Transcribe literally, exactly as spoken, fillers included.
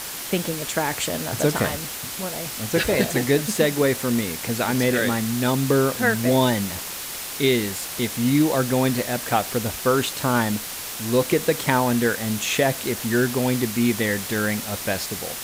thinking attraction at That's the okay. time. When I That's okay. It's a good segue for me because I made great. it my number Perfect. one is if you are going to Epcot for the first time, look at the calendar and check if you're going to be there during a festival.